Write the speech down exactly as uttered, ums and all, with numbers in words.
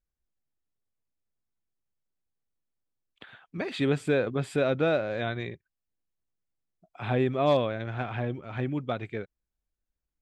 ماشي، بس بس اداء يعني. هيم اه يعني ه- هيم... هيموت بعد كده.